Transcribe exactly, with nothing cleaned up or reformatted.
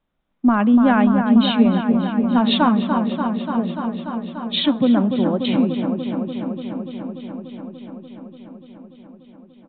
玛利亚已经选择那上好的是不能夺去的。